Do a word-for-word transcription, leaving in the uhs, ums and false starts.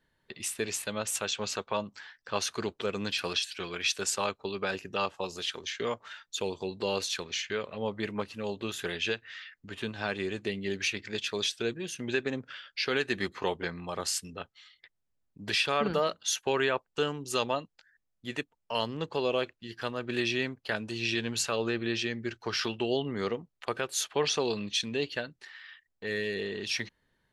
ister istemez saçma sapan kas gruplarını çalıştırıyorlar. İşte sağ kolu belki daha fazla çalışıyor, sol kolu daha az çalışıyor. Ama bir makine olduğu sürece bütün her yeri dengeli bir şekilde çalıştırabiliyorsun. Bir de benim şöyle de bir problemim var aslında. Hı. Dışarıda spor yaptığım zaman gidip anlık olarak yıkanabileceğim, kendi hijyenimi sağlayabileceğim bir koşulda olmuyorum. Fakat spor salonunun içindeyken eee, çünkü